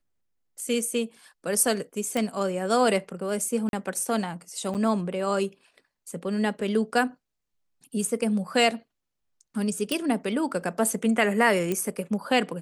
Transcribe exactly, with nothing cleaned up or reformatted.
Sí, sí, por eso le dicen odiadores, porque vos decís una persona, qué sé yo, un hombre hoy se pone una peluca y dice que es mujer, o ni siquiera una peluca, capaz se pinta los labios y dice que es mujer porque